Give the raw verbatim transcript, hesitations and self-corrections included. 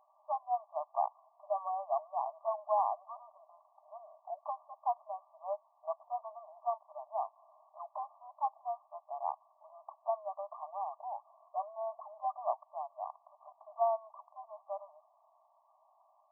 三样效果，这个为容易안정과 알고리즘을 시키는 오가스 파트너십의 역사적인 인정표라며 오가스 파트너십에 따라 우리 국방력을 강화하고 영내 공격을 억제하며 기반 국제 질서를